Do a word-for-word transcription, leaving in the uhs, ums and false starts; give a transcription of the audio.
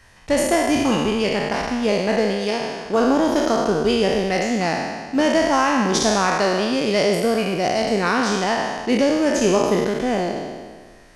تستهدف البنية التحتية المدنية والمرافق الطبية في المدينة، ما دفع المجتمع الدولي إلى إصدار نداءات عاجلة لضرورة وقف القتال.